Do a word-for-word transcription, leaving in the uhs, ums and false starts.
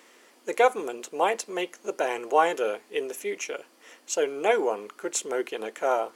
The government might make the ban wider in the future, so no one could smoke in a car.